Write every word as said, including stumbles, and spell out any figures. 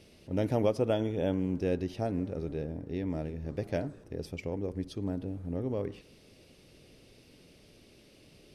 Und dann kam Gott sei Dank ähm, der Dechant, also der ehemalige Herr Becker, der ist verstorben, der auf mich zu meinte, Herr Neugebauer, ich